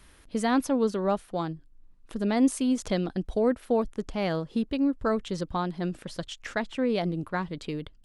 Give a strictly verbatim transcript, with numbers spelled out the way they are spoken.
His answer was a rough one, for the men seized him and poured forth the tale, heaping reproaches upon him for such treachery and ingratitude.